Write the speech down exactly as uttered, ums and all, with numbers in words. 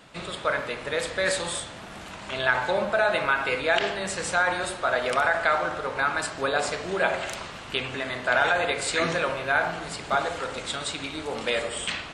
doscientos cuarenta y tres pesos en la compra de materiales necesarios para llevar a cabo el programa Escuela Segura, que implementará la dirección de la Unidad Municipal de Protección Civil y Bomberos.